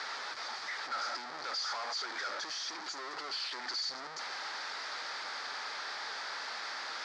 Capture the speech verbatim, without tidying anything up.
Nachdem das Fahrzeug ertüchtigt wurde, steht es nun